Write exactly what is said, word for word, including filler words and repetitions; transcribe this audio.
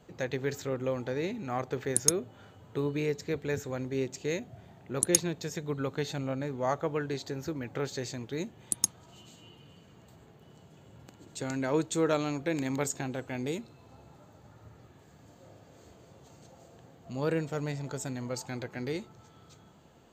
Thirty feets రోడ్లో ఉంటుంది. North face, two BHK plus one BHK. Location వచ్చేసి good లొకేషన్లో ఉన్నది, వాకబుల్ డిస్టెన్స్ మెట్రో స్టేషన్కి. చూడండి, హౌస్ చూడాలనుకుంటే నెంబర్స్ కాంటాక్ట్ అండి. మోర్ ఇన్ఫర్మేషన్ కోసం నెంబర్స్ కాంటాక్ట్ అండి.